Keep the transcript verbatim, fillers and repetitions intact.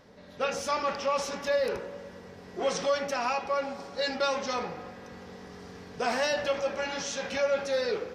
that some atrocity was going to happen in Belgium. The head of the British security